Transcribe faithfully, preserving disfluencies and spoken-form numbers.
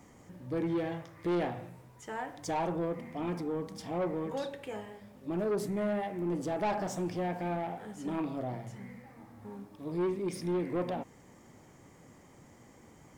बरिया पेया चार चार गोट पाँच गोट छह गोट। गोट क्या है? माने उसमें माने ज्यादा का संख्या का नाम हो रहा है, वही इसलिए गोटा।